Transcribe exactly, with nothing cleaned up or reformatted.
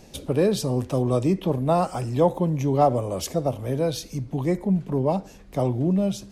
Després el teuladí tornà al lloc on jugaven les caderneres i pogué comprovar que algunes